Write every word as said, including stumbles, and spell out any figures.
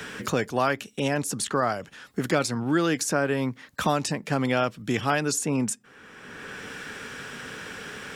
Click like and subscribe. We've got some really exciting content coming up behind the scenes.